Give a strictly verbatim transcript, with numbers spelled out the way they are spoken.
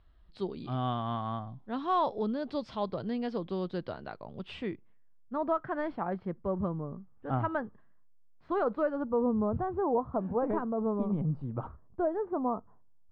作业啊，然后我那个做超短，那应该是我做过最短的打工。我去，然后我都要看那些小孩写 b p m， 就他们、啊、所有作业都是 b p m， 但是我很不会看 b p m。一年级吧？对，这是什么